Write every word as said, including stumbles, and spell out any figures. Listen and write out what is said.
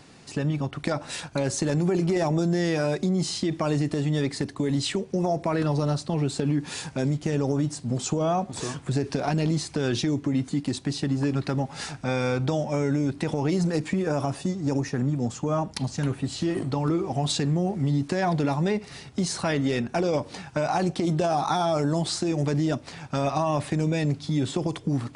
islamique. En tout cas, euh, c'est la nouvelle guerre menée, euh, initiée par les États-Unis avec cette coalition. On va en parler dans un instant. Je salue euh, Michael Horowitz. Bonsoir. Bonsoir. Vous êtes analyste géopolitique et spécialisé notamment euh, dans euh, le terrorisme. Et puis euh, Rafi Yerushalmi, bonsoir, ancien officier dans le renseignement militaire de l'armée israélienne. Alors, euh, Al-Qaïda a lancé, on va dire, euh, un phénomène qui se retrouve